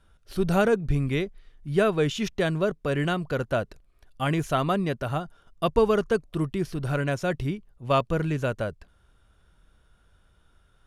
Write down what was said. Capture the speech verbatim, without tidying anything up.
सुधारक भिंगे या वैशिष्ट्यांवर परिणाम करतात आणि सामान्यतः अपवर्तक त्रुटी सुधारण्यासाठी वापरली जातात.